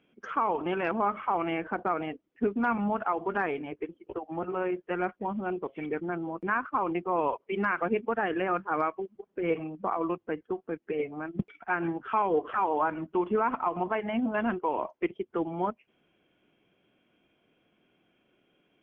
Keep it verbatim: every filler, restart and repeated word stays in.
ข้าวนี่แหละเพราะข้าวนี่เขาเจ้านี่ทึกน้ำหมดเอาบ่ได้นี่เป็นขี้ตมหมดเลยแต่ละครัวเรือนก็เป็นแบบนั้นหมดหน้าข้าวนี่ก็ปีหน้าก็เฮ็ดบ่ได้แล้วถ้าว่าบ่บ่เป็นบ่เอารถไปจุกไปเปงมันอันข้าวข้าวอันตู้ที่ว่าเอามาไว้ในเรือนหั่นก็เป็นขี้ตมหมด